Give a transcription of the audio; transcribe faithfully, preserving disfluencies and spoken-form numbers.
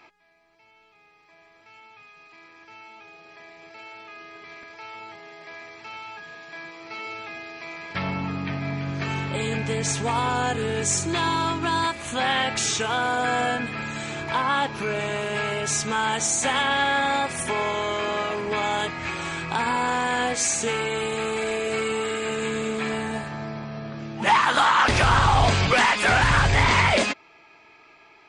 In this water's no reflection, I brace myself for what I see. Never go back to